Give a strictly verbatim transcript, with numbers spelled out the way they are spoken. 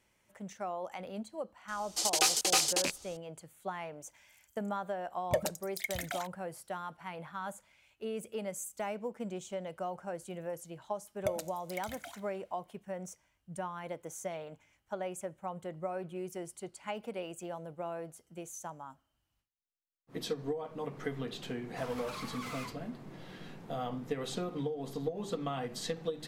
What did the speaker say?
control and into a power pole before bursting into flames. The mother of Brisbane Gold Coast star Payne Haas is in a stable condition at Gold Coast University Hospital, while the other three occupants died at the scene. Police have prompted road users to take it easy on the roads this summer. It's a right, not a privilege, to have a licence in Queensland. Um, there are certain laws. The laws are made simply to